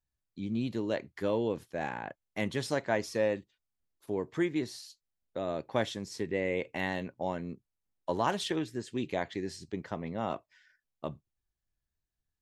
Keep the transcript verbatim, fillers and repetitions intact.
you need to let go of that. And just like I said for previous uh, questions today, and on a lot of shows this week, actually, this has been coming up. Uh,